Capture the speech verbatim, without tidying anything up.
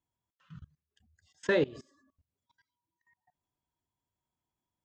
seis.